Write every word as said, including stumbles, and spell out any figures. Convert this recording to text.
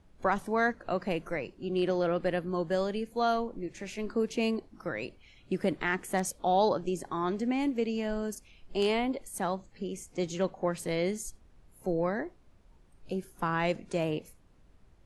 Breath work, okay, great. You need a little bit of mobility flow, nutrition coaching, great. You can access all of these on-demand videos and self-paced digital courses for a five-day